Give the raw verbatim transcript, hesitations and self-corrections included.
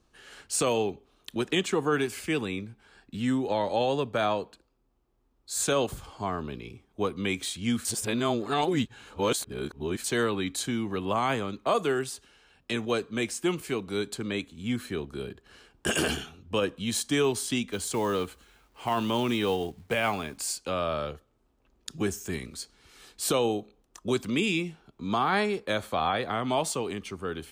So with introverted feeling, you are all about self-harmony, what makes you necessarily to rely on others and what makes them feel good to make you feel good. But you still seek a sort of harmonial balance uh, with things. So with me, my F I, I'm also introverted